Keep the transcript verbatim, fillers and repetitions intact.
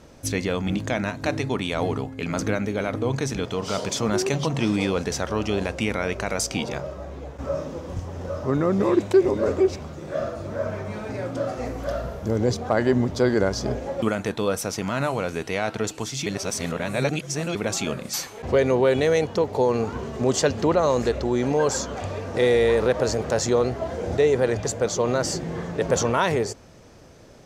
Estrella Dominicana, categoría Oro, el más grande galardón que se le otorga a personas que han contribuido al desarrollo de la tierra de Carrasquilla. Un honor que no merezco. Dios les pague, muchas gracias. Durante toda esta semana, obras de teatro, exposiciones, hacen y celebraciones. Bueno, fue un evento con mucha altura donde tuvimos eh, representación de diferentes personas, de personajes.